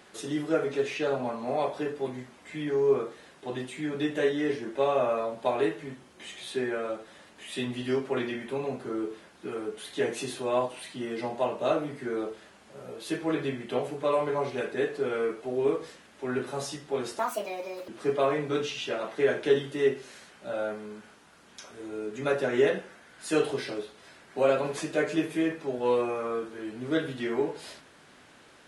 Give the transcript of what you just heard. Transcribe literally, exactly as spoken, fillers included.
C'est livré avec la chia normalement. Après pour du tuyau, pour des tuyaux détaillés, je ne vais pas en parler puisque c'est euh, c'est une vidéo pour les débutants, donc euh, euh, tout ce qui est accessoires, tout ce qui est, j'en parle pas vu que euh, c'est pour les débutants. Il ne faut pas leur mélanger la tête. Euh, pour eux, pour le principe pour l'instant, c'est de, de... de préparer une bonne chicha. Après la qualité euh, euh, du matériel, c'est autre chose. Voilà, donc c'est à clé fait pour euh, une nouvelle vidéo.